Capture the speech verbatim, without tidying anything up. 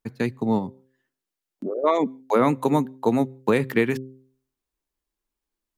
¿cachai? Como, weón, weón, ¿cómo, cómo puedes creer eso?